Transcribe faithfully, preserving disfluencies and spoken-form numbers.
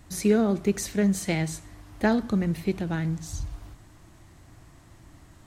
al text francès, tal com hem fet abans.